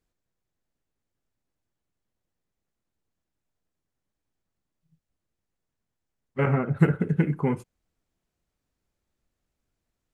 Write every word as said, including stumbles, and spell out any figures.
Aham. Com